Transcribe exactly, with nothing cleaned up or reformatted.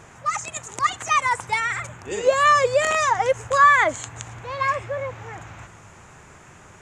Flashing its lights at us, Dad! Yeah, yeah, it flashed! Dad, I was gonna